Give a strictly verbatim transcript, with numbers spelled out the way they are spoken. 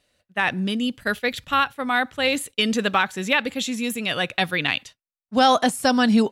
that mini Perfect pot from our place into the boxes. Yeah, because she's using it like every night. Well, as someone who